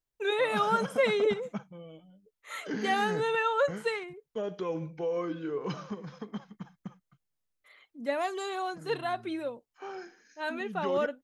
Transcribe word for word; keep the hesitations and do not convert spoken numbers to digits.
nueve once. Llama nueve once. Mato a un pollo. Llama al nueve once rápido. Dame el favor.